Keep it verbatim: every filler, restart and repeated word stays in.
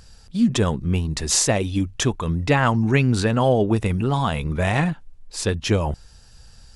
"You don't mean to say you took 'em down, rings and all, with him lying there?" said Joe.